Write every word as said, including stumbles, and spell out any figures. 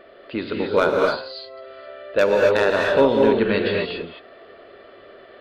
fusible glass that will add a whole new dimension